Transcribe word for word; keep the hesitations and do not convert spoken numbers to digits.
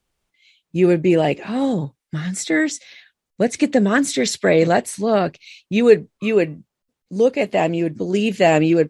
You would be like, oh, monsters, let's get the monster spray. Let's look. You would, you would look at them. You would believe them. You would